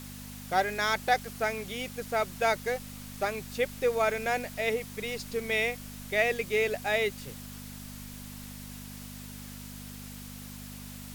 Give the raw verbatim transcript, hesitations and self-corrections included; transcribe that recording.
कर्नाटक सङ्गीत शब्दक संक्षिप्त वर्णन एहि पृष्ठमे कयल गेल अछि।